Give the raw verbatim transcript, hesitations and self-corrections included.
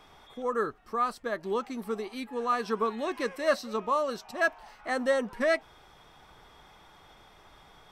quarter prospect looking for the equalizer, but look at this as the ball is tipped and then picked.